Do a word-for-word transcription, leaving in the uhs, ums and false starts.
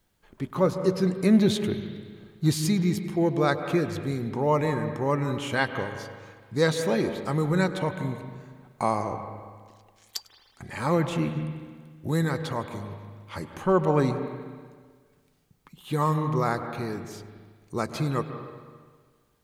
Because it's an industry. You see these poor black kids being brought in and brought in in shackles. They're slaves. I mean, we're not talking uh, analogy. We're not talking hyperbole. Young black kids, Latino